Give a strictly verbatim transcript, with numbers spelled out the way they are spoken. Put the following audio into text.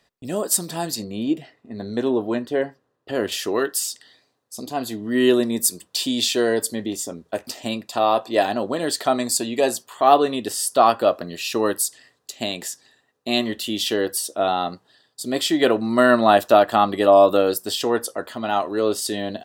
You know what sometimes you need in the middle of winter? A pair of shorts. Sometimes you really need some t-shirts, maybe some a tank top. Yeah, I know winter's coming, so you guys probably need to stock up on your shorts, tanks, and your t-shirts. Um, so make sure you go to merm life dot com to get all of those. The shorts are coming out really soon.